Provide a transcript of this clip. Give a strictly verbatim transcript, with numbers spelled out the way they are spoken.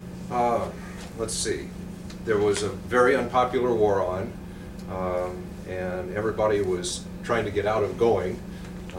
Uh, let's see. There was a very unpopular war on, um, and everybody was trying to get out of going.